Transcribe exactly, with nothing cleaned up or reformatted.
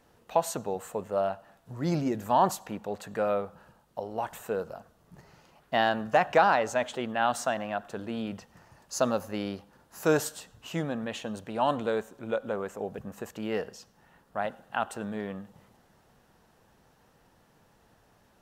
possible for the really advanced people to go a lot further. And that guy is actually now signing up to lead some of the first human missions beyond low, low Earth orbit in fifty years, right, out to the moon.